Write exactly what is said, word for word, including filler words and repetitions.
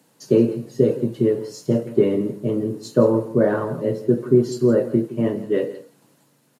State executive stepped in and installed Rao as the pre-selected candidate.